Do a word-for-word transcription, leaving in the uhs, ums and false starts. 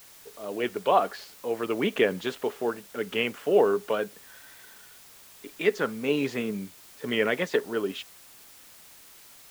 outweighed the Bucks over the weekend, just before uh, Game Four. But it's amazing to me, and I guess it really